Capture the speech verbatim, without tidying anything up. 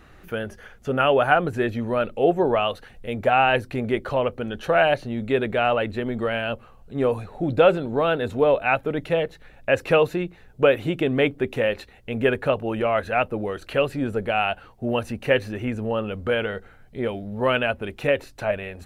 So now what happens is you run over routes and guys can get caught up in the trash, and you get a guy like Jimmy Graham, you know, who doesn't run as well after the catch as Kelce, but he can make the catch and get a couple of yards afterwards. Kelce is a guy who once he catches it, he's one of the better, you know, run after the catch tight ends.